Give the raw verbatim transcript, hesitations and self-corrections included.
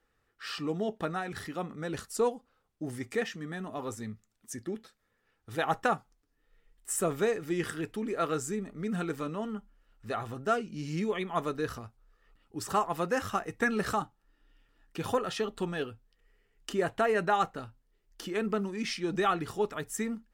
שלמה פנה אל חירם מלך צור וביקש ממנו ארזים. ציטוט: ועתה צווה ויכרתו לי ארזים מן הלבנון, ועבדי יהיו עם עבדיך, ושכר עבדיך אתן לך, ככל אשר תאמר. כי אתה ידעת, כי אין בנו איש יודע לכרות עצים,